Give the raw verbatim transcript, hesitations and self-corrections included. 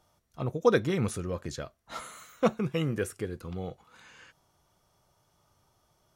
あの、ここでゲームするわけじゃないんですけれども、